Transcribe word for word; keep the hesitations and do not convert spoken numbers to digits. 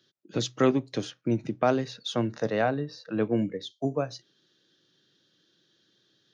Los productos principales son cereales, legumbres, uvas y frutas.